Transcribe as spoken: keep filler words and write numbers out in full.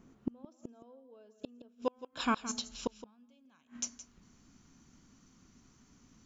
More snow was in the forecast for Monday night.